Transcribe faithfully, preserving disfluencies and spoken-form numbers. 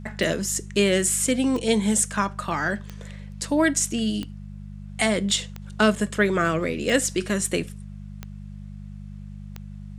detectives is sitting in his cop car towards the edge of the three mile radius because they've